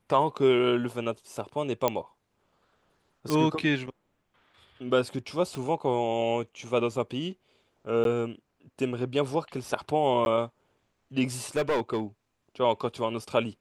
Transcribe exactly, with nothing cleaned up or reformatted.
tant que le venin de serpent n'est pas mort. Parce que, Ok, comme- je vois. Parce que tu vois, souvent quand tu vas dans un pays, euh, t'aimerais bien voir quel serpent euh, il existe là-bas au cas où. Tu vois, quand tu vas en Australie.